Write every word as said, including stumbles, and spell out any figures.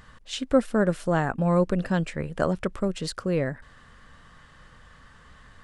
She preferred a flat, more open country that left approaches clear.